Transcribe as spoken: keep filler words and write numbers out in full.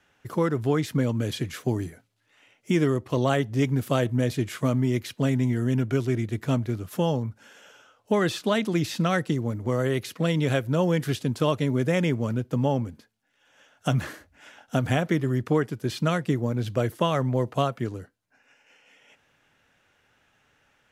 record a voicemail message for you. Either a polite, dignified message from me explaining your inability to come to the phone, or a slightly snarky one where I explain you have no interest in talking with anyone at the moment. I'm, I'm happy to report that the snarky one is by far more popular.